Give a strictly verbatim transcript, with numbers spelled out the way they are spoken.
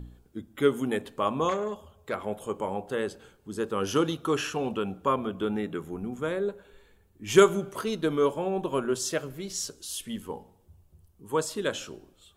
que vous n'êtes pas mort, car entre parenthèses, vous êtes un joli cochon de ne pas me donner de vos nouvelles, je vous prie de me rendre le service suivant. Voici la chose.